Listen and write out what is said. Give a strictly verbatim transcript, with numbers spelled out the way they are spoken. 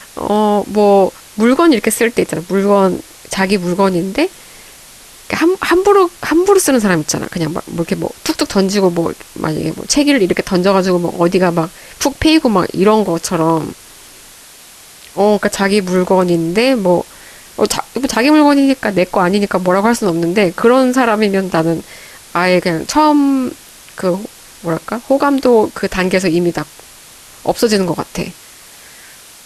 어, 뭐, 물건 이렇게 쓸 때 있잖아. 물건, 자기 물건인데, 함, 함부로, 함부로 쓰는 사람 있잖아. 그냥 막, 뭐 이렇게 뭐, 툭툭 던지고, 뭐, 만약에 뭐, 책을 이렇게 던져가지고, 뭐, 어디가 막, 푹 패이고, 막, 이런 것처럼. 어, 그니까 자기 물건인데, 뭐, 어, 자, 자기 물건이니까 내 거 아니니까 뭐라고 할 수는 없는데, 그런 사람이면 나는 아예 그냥 처음, 그, 뭐랄까? 호감도 그 단계에서 이미 다 없어지는 것 같아.